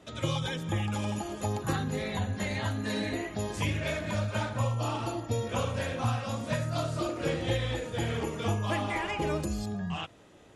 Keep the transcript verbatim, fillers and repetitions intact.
Otro destino. Ande, ande, ande. Sírveme otra copa. Los del baloncesto son reyes de Europa. Pues me alegro.